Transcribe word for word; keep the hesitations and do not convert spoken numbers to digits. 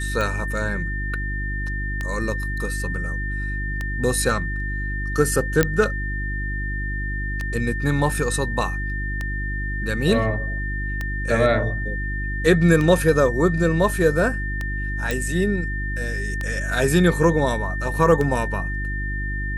بص هفهمك. هقول لك القصة من الأول. بص يا عم، القصة بتبدأ إن اتنين مافيا قصاد بعض. جميل. اه، آه تمام. ابن المافيا ده وابن المافيا ده عايزين آه آه عايزين يخرجوا مع بعض أو خرجوا مع بعض.